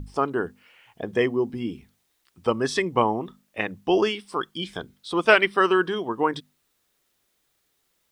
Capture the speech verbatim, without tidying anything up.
Thunder, and they will be The Missing Bone and Bully for Ethan. So without any further ado, we're going to